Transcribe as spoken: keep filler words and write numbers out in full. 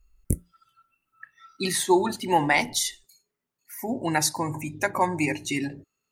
Il suo ultimo match fu una sconfitta con Virgil.